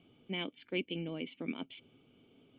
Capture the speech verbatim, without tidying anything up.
An out scraping noise from upstairs.